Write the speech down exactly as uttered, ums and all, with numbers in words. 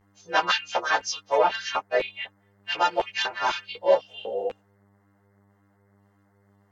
น้ำมันสำคัญสุดเพราะว่าขับไปอย่างเงี้ยน้ำมันหมดทางทางนี่โอ้โห